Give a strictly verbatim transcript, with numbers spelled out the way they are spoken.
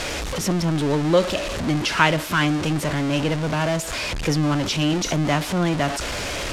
sometimes we'll look at and try to find things that are negative about us because we want to change, and definitely that's